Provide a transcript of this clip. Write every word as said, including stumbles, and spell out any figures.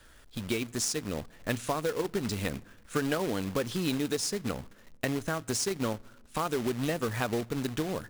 He gave the signal, and Father opened to him, for no one but he knew the signal, and without the signal, Father would never have opened the door.